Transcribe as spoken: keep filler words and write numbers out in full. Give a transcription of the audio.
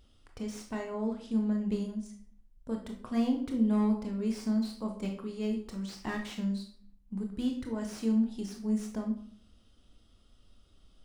'tis by all human beings, but to claim to know the reasons of the Creator's actions would be to assume his wisdom.